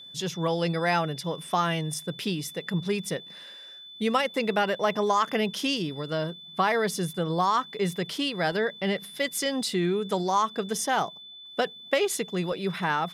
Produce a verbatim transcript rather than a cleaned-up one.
It's just rolling around until it finds the piece that completes it. You might think about it like a lock and a key, where the virus is the lock, is the key rather, and it fits into the lock of the cell. But basically what you have